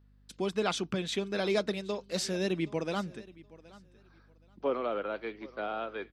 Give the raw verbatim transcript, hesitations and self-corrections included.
después de la suspensión de la Liga teniendo ese derbi por delante. Bueno, la verdad que quizá de